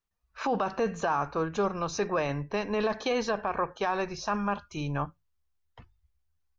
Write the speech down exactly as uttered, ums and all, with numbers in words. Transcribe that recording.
Fu battezzato il giorno seguente nella chiesa parrocchiale di San Martino.